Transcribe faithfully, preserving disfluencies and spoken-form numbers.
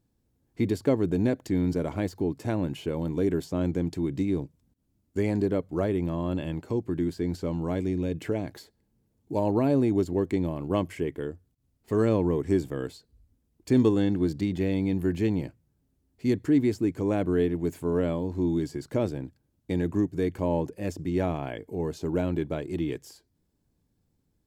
He discovered the Neptunes at a high school talent show and later signed them to a deal. They ended up writing on and co-producing some Riley-led tracks. While Riley was working on Rump Shaker, Pharrell wrote his verse. Timbaland was DJing in Virginia. He had previously collaborated with Pharrell, who is his cousin, in a group they called S B I, or Surrounded by Idiots.